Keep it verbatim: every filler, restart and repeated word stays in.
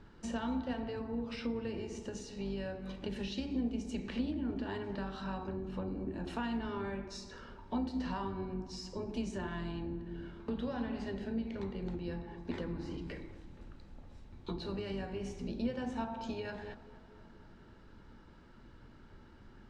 Das Besondere an der Hochschule ist, dass wir die verschiedenen Disziplinen unter einem Dach haben, von Fine Arts und Tanz und Design. Kulturanalyse und Vermittlung nehmen wir mit der Musik. Und so wie ihr ja wisst, wie ihr das habt hier,